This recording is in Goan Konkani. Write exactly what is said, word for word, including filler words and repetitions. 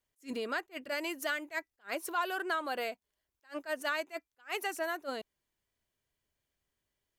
सिनेमा थेटरांनी जाण्ट्यांक कांयच वालोर ना मरे, तांकां जाय तें कांयच आसना थंय.